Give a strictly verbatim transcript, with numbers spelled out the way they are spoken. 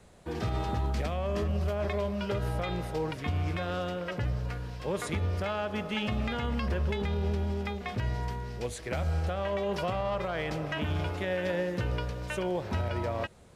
Jag undrar om luffan får vila och sitta vid dignande bord och skratta och vara en like så här jag